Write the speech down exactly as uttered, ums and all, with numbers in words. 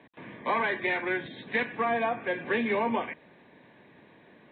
All right, gamblers, step right up and bring your money.